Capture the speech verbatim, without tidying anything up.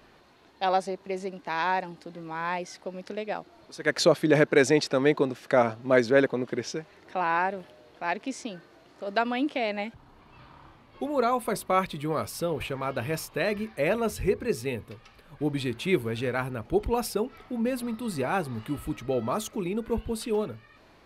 Elas representaram, tudo mais, ficou muito legal. Você quer que sua filha represente também quando ficar mais velha, quando crescer? Claro, claro que sim. Toda mãe quer, né? O mural faz parte de uma ação chamada hashtag Elas Representam. O objetivo é gerar na população o mesmo entusiasmo que o futebol masculino proporciona.